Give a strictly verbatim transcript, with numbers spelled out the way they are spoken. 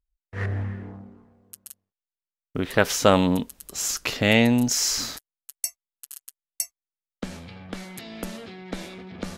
We have some scans.